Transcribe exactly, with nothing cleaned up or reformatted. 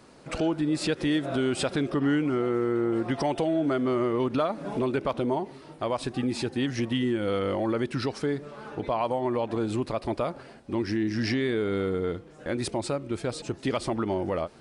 Trop d'initiatives de certaines communes euh, du canton, même euh, au-delà, dans le département, avoir cette initiative. J'ai dit, euh, on l'avait toujours fait auparavant lors des autres Atlanta, donc j'ai jugé euh, indispensable de faire ce petit rassemblement. Voilà.